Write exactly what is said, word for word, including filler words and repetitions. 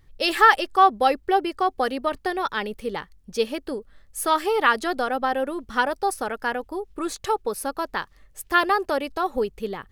ଏହା ଏକ ବୈପ୍ଳବିକ ପରିବର୍ତ୍ତନ ଆଣିଥିଲା, ଯେହେତୁ ଶହେ ରାଜଦରବାରରୁ ଭାରତ ସରକାରକୁ ପୃଷ୍ଠପୋଷକତା ସ୍ଥାନାନ୍ତରିତ ହୋଇଥିଲା ।